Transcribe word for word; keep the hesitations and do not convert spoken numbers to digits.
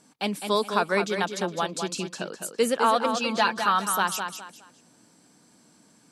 and full, and full coverage, coverage in up to one to two codes. Visit olive and june dot com slash